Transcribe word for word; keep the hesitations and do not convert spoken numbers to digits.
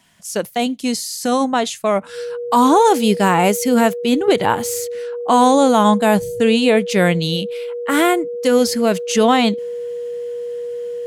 So thank you so much for all of you guys who have been with us all along our three-year journey and those who have joined